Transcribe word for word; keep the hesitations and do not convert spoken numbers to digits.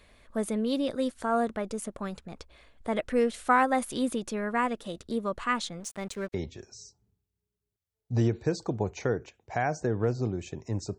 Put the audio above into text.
was immediately followed by disappointment that it proved far less easy to eradicate evil passions than to ages. The Episcopal Church passed a resolution in support